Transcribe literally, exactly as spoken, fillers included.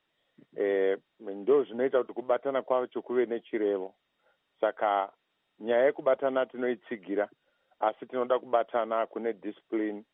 eh ndo zvinoita kuti kubatana kwacho kuve nechirevo. Saka nyaya yekubatana tinoitsigira, asi tinoda kubatana kune discipline